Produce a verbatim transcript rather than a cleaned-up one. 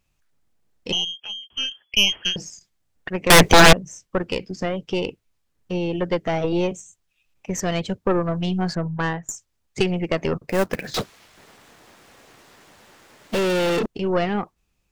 eh, esas recreativas, porque tú sabes que eh, los detalles que son hechos por uno mismo son más significativos que otros. Eh, y bueno,